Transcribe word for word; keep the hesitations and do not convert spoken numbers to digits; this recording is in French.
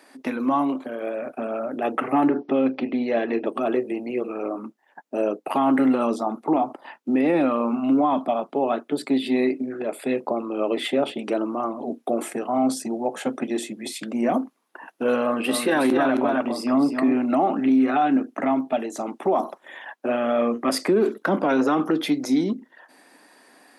tellement euh, euh, la grande peur qu'il y a d'aller venir euh, euh, prendre leurs emplois. Mais euh, moi, par rapport à tout ce que j'ai eu à faire comme recherche, également aux conférences et workshops que j'ai suivis sur l'I A, euh, je suis arrivé à la conclusion que non, l'I A ne prend pas les emplois. Euh, parce que quand, par exemple, tu dis